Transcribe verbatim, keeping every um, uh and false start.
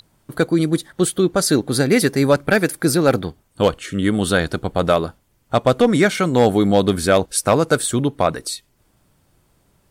В какую-нибудь пустую посылку залезет, и его отправят в Кызыл-Орду. Очень ему за это попадало. А потом Яша новую моду взял, стал отовсюду падать.